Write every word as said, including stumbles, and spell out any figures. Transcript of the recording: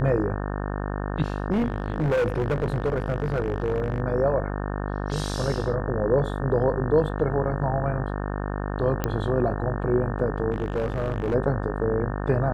media. Y el treinta por ciento restante se agotó en media hora. ¿Sí? Pone que fueron como dos, dos, dos, tres horas más o menos todo el proceso de la compra y venta de, todo, de todas esas boletas. Entonces fue tenaz.